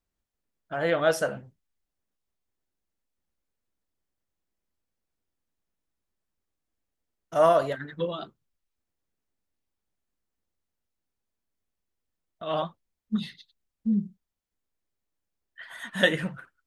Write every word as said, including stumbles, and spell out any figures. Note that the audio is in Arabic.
ايوه مثلا. اه يعني هو. اه. ايوه.